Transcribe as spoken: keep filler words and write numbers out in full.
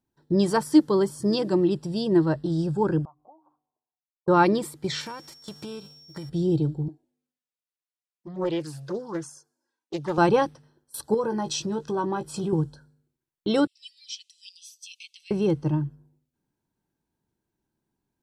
не засыпалась снегом Литвинова и его рыбаков, то они спешат теперь к берегу. Море вздулось, и, говорят, скоро начнет ломать лед. Лед не может вынести этого ветра.